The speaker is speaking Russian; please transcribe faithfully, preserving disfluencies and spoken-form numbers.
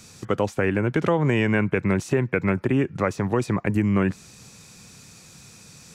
Толстая Елена Петровна, ИНН пять ноль семь пять ноль три два семь восемь один ноль.